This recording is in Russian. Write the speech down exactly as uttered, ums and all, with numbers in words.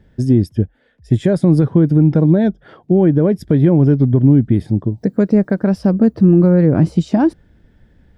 действия. Сейчас он заходит в интернет, ой, давайте споем вот эту дурную песенку. Так вот я как раз об этом говорю. А сейчас